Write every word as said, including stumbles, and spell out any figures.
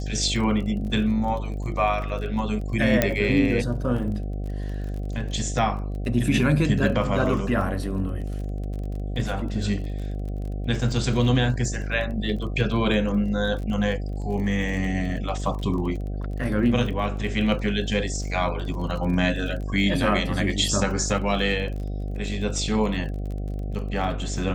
espressioni, di, del modo in cui parla, del modo in cui ride, eh, che esattamente eh, ci sta. È difficile che, anche che da, da doppiare, secondo me. Esatto, sì. Nel senso, secondo me, anche se rende il doppiatore, non, non è come l'ha fatto lui. Eh, capito? Però tipo altri film più leggeri, sti cavoli, tipo una commedia tranquilla, esatto, che non sì, è che ci sta, sta questa quale recitazione, doppiaggio, eccetera.